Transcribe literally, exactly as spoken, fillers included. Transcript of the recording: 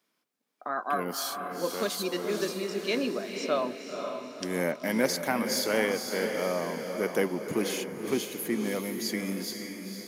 are, are yes, what pushed me to do this music anyway. So yeah, and that's kind of sad that um, that they would push push the female M Cs